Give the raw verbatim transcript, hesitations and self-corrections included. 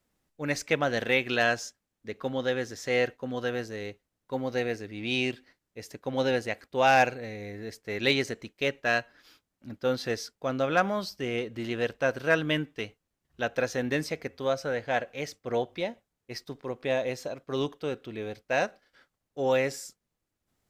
un esquema de reglas, de cómo debes de ser, cómo debes de, cómo debes de vivir, este, cómo debes de actuar, eh, este, leyes de etiqueta. Entonces, cuando hablamos de, de libertad, realmente la trascendencia que tú vas a dejar es propia, es tu propia, es producto de tu libertad, o es